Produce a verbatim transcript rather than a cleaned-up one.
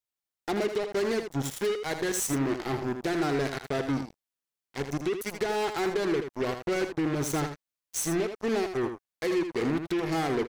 Amedzɔƒe nye du sue aɖe si me ahu dana le akaɖi. Aɖuɖoti gã aɖe le dua ƒe domeza si mekuna o eye gbenuto hã le